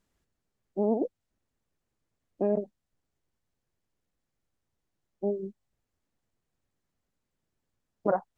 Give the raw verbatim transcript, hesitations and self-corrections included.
مم. مم. مم. براحتك.